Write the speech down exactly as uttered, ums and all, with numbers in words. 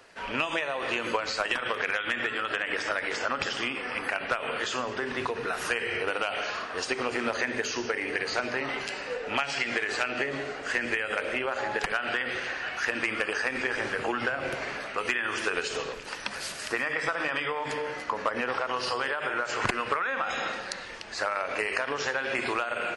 No me ha dado tiempo a ensayar porque realmente yo no tenía que estar aquí esta noche. Estoy encantado, es un auténtico placer, de verdad. Estoy conociendo a gente súper interesante, más que interesante, gente atractiva, gente elegante, gente inteligente, gente culta. Lo tienen ustedes todo. Tenía que estar mi amigo, compañero Carlos Sobera, pero le ha surgido un problema. O sea, que Carlos era el titular